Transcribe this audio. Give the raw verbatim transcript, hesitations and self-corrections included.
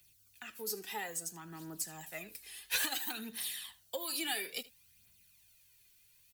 apples and pears, as my mum would say, I think. um, or, you know, it,